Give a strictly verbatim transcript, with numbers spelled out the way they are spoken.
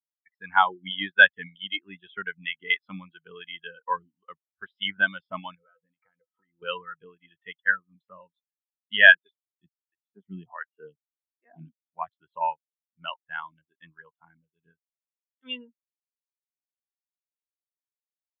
and how we use that to immediately just sort of negate someone's ability to, or, or perceive them as someone who has any kind of free will or ability to take care of themselves. Yeah, it's, it's, it's just really hard to yeah. kind of watch this all melt down in real time as it is. I mean,